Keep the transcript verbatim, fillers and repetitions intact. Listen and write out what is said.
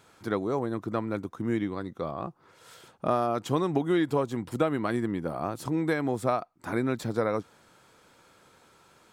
더라고요. 왜냐면 그 다음 날도 금요일이고 하니까. 아, 저는 목요일이 더 지금 부담이 많이 됩니다. 성대모사 달인을 찾아라가